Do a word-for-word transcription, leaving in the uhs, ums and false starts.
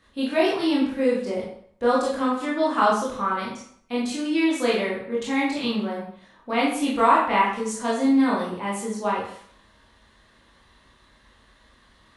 He greatly improved it, built a comfortable house upon it, and two years later returned to England, whence he brought back his cousin Nellie as his wife.